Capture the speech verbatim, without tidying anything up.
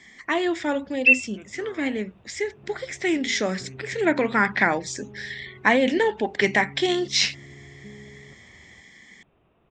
Aí eu falo com ele assim, você não vai levar... Você... Por que, que você tá indo de shorts? Por que você não vai colocar uma calça? Aí ele, não, pô, porque tá quente.